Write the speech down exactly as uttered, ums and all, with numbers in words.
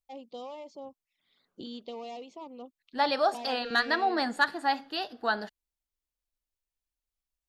y todo eso y te voy avisando Dale, vos, para eh, mandame un que... mensaje, ¿sabes qué? Cuando